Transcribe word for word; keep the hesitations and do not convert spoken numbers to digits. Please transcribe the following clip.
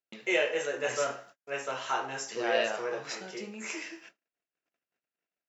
Yeah, it's like there's a there's a hardness to it as compared to pancakes.